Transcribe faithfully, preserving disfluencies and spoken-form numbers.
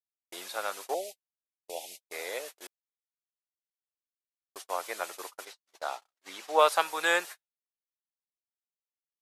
인사 나누고 뭐 함께 소소하게 나누도록 하겠습니다. 이 부와 삼 부는